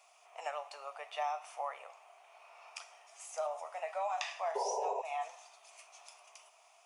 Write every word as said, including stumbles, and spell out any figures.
and it'll do a good job for you. So we're going to go on to our snowman.